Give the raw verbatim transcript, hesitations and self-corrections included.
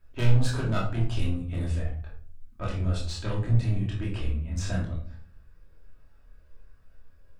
James could not be king in effect, but he must still continue to be king in semblance.